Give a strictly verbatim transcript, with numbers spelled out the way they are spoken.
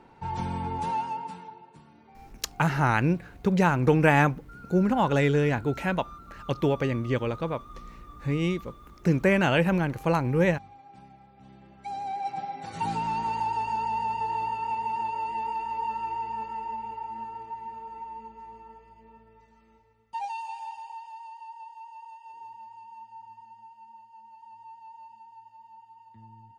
อาหารทุกอย่างโรงแรมกูไม่ต้องออกอะไรเลยอ่ะกูแค่แบบเอาตัวไปอย่างเดียวแล้วก็แบบเฮ้ยแบบตื่นเต้นอ่ะแล้วได้ทำงานกับฝรั่งด้วยอ่ะ